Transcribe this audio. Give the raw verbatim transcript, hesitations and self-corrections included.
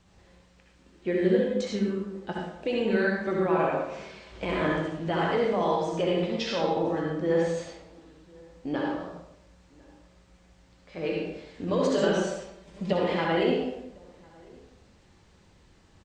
You're limited to a finger vibrato, and that involves getting control over this knuckle. Okay, most of us don't have any